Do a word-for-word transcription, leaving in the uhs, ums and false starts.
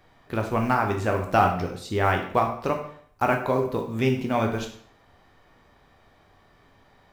che la sua nave di salvataggio C I quattro ha raccolto ventinove persone.